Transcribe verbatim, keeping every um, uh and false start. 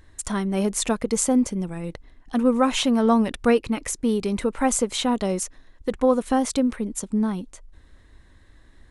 This time they had struck a descent in the road, and were rushing along at breakneck speed into oppressive shadows that bore the first imprints of night.